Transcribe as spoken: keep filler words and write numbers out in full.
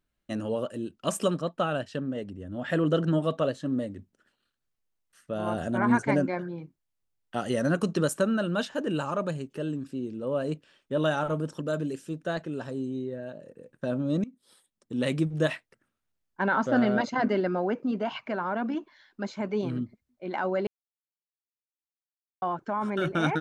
يعني هو ال- اصلا غطى على هشام ماجد، يعني هو حلو لدرجه ان هو غطى على هشام ماجد. هو فانا بصراحة بالنسبه كان لي، جميل. آه، يعني انا كنت بستنى المشهد اللي عربي هيتكلم فيه، اللي هو ايه، يلا يا عربي ادخل بقى بالافيه بتاعك اللي هي فاهماني، اللي هيجيب ضحك. انا ف اصلا المشهد اللي موتني ضحك العربي مشهدين. مم. الاولاني اه طعم للآن،